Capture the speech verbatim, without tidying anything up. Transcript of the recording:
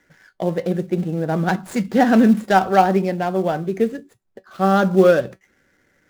of ever thinking that I might sit down and start writing another one, because it's hard work.